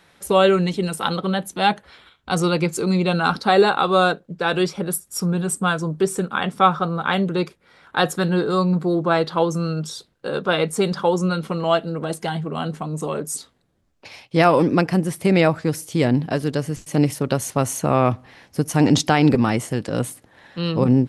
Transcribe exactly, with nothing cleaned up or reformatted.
soll und nicht in das andere Netzwerk. Also da gibt es irgendwie wieder Nachteile, aber dadurch hättest du zumindest mal so ein bisschen einfachen Einblick, als wenn du irgendwo bei tausend, äh, bei Zehntausenden von Leuten, du weißt gar nicht, wo du anfangen sollst. Ja, und man kann Systeme ja auch justieren. Also das ist ja nicht so das, was äh, sozusagen in Stein gemeißelt ist. Mhm. Und